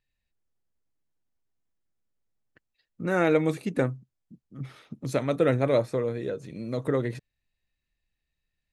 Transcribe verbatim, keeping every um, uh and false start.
Nada, la mosquita. O sea, mato las larvas todos los días y no creo que